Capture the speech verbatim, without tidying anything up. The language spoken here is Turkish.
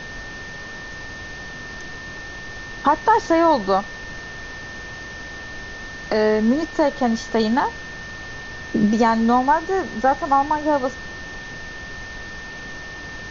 Hatta şey oldu. E, Münih'teyken işte yine yani normalde zaten Almanya havası